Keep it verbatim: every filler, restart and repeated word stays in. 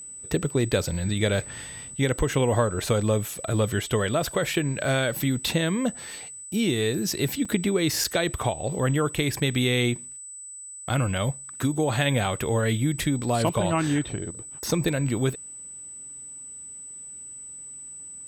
typically it doesn't, and you gotta you gotta push a little harder. So I love I love your story. Last question uh, for you, Tim, is if you could do a Skype call, or in your case maybe a I don't know Google Hangout or a YouTube live something call, something on YouTube, something on with